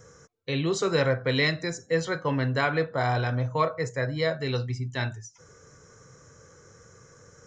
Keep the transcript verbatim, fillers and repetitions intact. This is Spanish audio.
El uso de repelentes es recomendable para la mejor estadía de los visitantes.